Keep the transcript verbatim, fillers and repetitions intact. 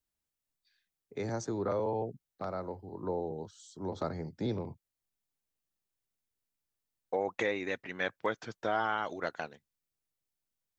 Es asegurado para los, los, los argentinos. Ok, de primer puesto está Huracanes.